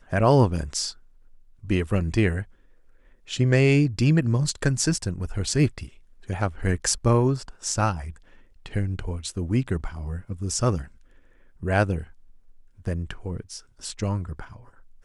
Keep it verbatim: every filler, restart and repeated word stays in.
At all events, be a frontier, she may deem it most consistent with her safety to have her exposed side turned towards the weaker power of the Southern, rather than towards the stronger power